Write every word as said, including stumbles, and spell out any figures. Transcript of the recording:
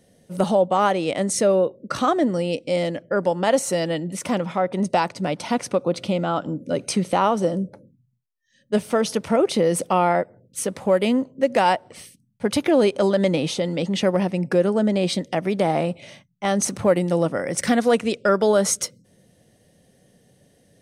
the whole body. And so commonly in herbal medicine, and this kind of harkens back to my textbook, which came out in like two thousand, the first approaches are supporting the gut, particularly elimination, making sure we're having good elimination every day, and supporting the liver. It's kind of like the herbalist